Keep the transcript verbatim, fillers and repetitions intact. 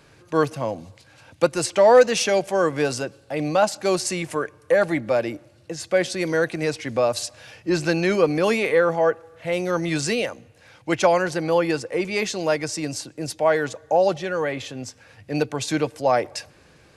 birth home. But the star of the show for a visit, a must-go-see for everybody, especially American history buffs, is the new Amelia Earhart Hangar Museum, which honors Amelia's aviation legacy and inspires all generations in the pursuit of flight.